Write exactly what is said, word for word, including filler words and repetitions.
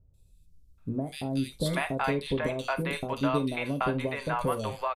ਮੈਂ ਆਈਨਸਟਾਈਨ ਅਤੇ ਪੁਦਾਕਿਨ ਆਦਿ ਦੇ ਨਾਵਾਂ ਤੋਂ ਵਾਕਫ ਹੋਇਆ।